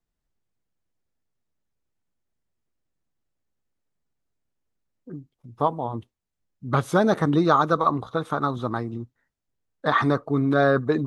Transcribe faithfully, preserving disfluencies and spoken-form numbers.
طبعا. بس انا كان ليا عاده بقى مختلفه انا وزمايلي. احنا كنا ب...